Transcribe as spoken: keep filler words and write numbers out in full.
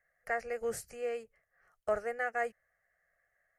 ikasle guztiei ordenagailu